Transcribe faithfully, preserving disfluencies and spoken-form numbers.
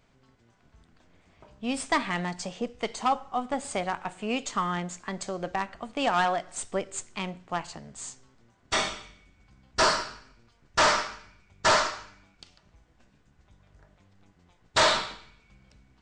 Use the hammer to hit the top of the setter a few times until the back of the eyelet splits and flattens.